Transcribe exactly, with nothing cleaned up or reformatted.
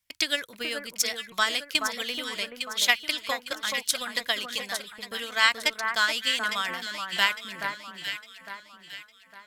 കൾ ഉപയോഗിച്ച് വലയ്ക്ക് മുകളിലൂടെ ഷട്ടിൽ കോക്ക് അടിച്ചുകൊണ്ട് കളിക്കുന്ന ഒരു റാക്കറ്റ് കായിക ഇനമാണ് ബാഡ്മിന്റൺ.